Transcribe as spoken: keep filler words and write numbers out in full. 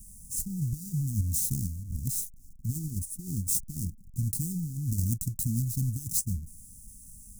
For a bad man saw this, they were full of spite, and came one day to tease and vex them.